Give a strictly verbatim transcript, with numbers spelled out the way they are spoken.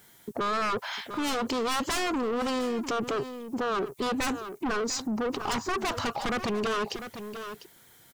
그냥 여기 일반 우리도 뭐 일반 뭐 아무나 다 걸어 댕겨 이렇게